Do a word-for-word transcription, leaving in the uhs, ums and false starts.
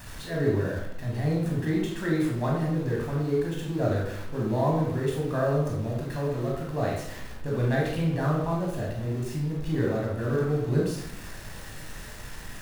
It's everywhere, and hanging from tree to tree from one end of their twenty acres to the other were long and graceful garlands of multicolored electric lights that when night came down upon the fete made it seem to appear like a veritable glimpse